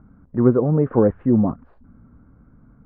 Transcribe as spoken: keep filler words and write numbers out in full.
It was only for a few months.